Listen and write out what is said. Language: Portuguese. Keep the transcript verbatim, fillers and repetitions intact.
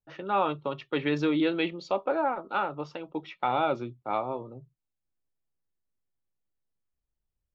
final. Então, tipo, às vezes eu ia mesmo só para, ah, vou sair um pouco de casa e tal, né?